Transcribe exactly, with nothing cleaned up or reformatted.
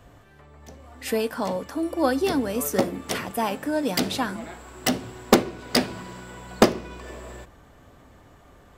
水口通过燕尾榫卡在戈梁上。